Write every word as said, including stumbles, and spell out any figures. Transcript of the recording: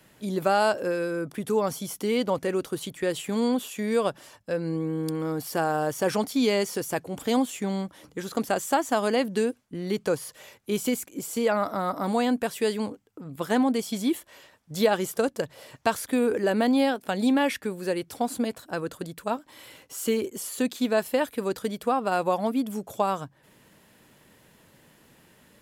Il va euh, plutôt insister dans telle autre situation sur euh, sa, sa gentillesse, sa compréhension, des choses comme ça. Ça, ça relève de l'éthos. Et c'est, c'est un, un, un moyen de persuasion vraiment décisif, dit Aristote, parce que la manière, enfin, l'image que vous allez transmettre à votre auditoire, c'est ce qui va faire que votre auditoire va avoir envie de vous croire.